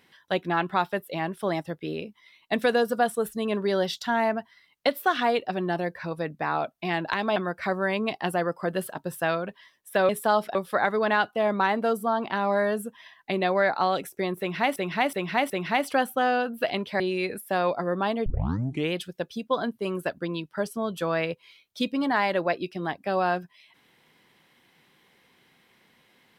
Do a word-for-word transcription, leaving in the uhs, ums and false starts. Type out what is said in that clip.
like nonprofits and philanthropy. And for those of us listening in real-ish time, it's the height of another COVID bout, and I am recovering as I record this episode. So myself, for everyone out there, mind those long hours. I know we're all experiencing high, high, high, high stress loads and carry. So a reminder to engage with the people and things that bring you personal joy, keeping an eye to what you can let go of.